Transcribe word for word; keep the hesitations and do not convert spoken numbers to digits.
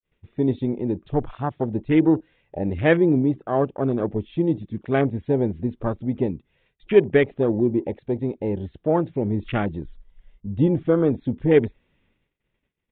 finishing in the top half of the table and having missed out on an opportunity to climb to seventh this past weekend. Stuart Baxter will be expecting a response from his charges. Dean Furman's Superbs